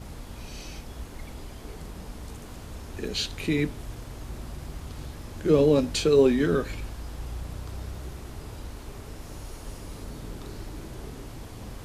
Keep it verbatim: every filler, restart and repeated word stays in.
Just keep going until you're